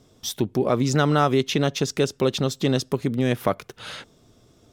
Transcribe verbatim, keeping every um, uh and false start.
vstupu a významná většina české společnosti nezpochybňuje fakt,